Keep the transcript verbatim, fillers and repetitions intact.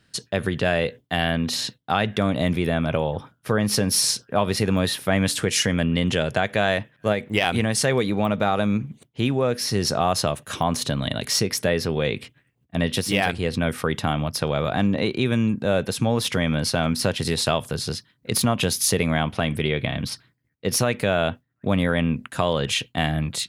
every day, and I don't envy them at all. For instance, obviously the most famous Twitch streamer, Ninja, that guy, like, yeah. you know, say what you want about him. He works his ass off constantly, like six days a week. And it just seems yeah. like he has no free time whatsoever. And even uh, the smaller streamers, um, such as yourself, this is it's not just sitting around playing video games. It's like uh, when you're in college and